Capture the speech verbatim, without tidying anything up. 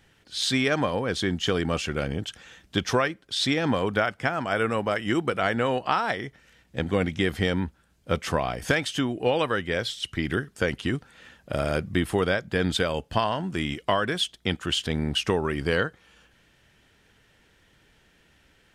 C M O, as in chili mustard onions, Detroit C M O dot com. I don't know about you, but I know I am going to give him a try. Thanks to all of our guests. Peter, thank you. Uh, before that, Denzel Palm, the artist. Interesting story there.